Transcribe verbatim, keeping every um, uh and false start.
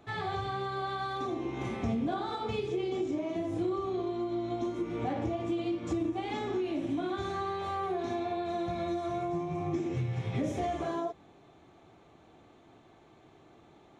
Em nome de Jesus, acredite, meu irmão. Receba